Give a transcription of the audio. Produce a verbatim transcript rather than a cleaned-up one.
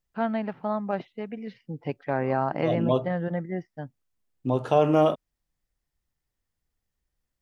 Makarnayla falan başlayabilirsin tekrar ya. Ev Ya, ma- yemeklerine dönebilirsin. makarna